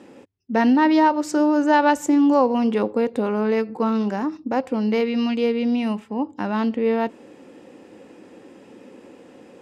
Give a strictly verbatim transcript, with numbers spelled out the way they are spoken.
Bannabyabusuubuzi abasinga obungi okwetooloola eggwanga batunda ebimuli ebimyufu abantu bye